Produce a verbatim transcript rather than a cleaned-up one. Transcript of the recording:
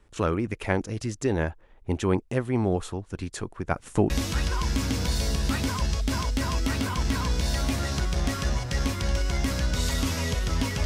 Slowly the Count ate his dinner, enjoying every morsel that he took with that thought.